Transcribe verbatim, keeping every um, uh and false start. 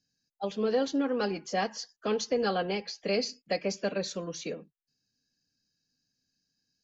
Els models normalitzats consten a l'annex tres d'aquesta resolució.